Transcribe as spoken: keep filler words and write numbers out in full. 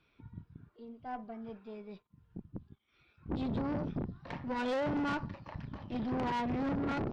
ಇಂತ ಬಂದಿದ್ದೇವೆ. ಇದು ವಾಲ್ಯೂಮ್ ಅಪ್, ಇದು ವಾಲ್ಯೂಮ್ ಅಪ್.